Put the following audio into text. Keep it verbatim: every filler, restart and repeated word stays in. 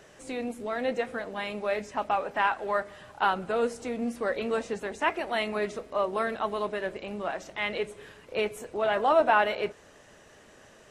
Students learn a different language, help out with that, or um, those students where English is their second language uh, learn a little bit of English. And it's, it's what I love about it. It's